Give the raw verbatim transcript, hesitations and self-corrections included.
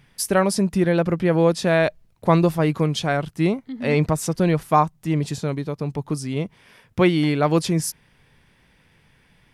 strano sentire la propria voce quando fai i concerti, mm-hmm. e in passato ne ho fatti e mi ci sono abituato un po' così. Poi la voce in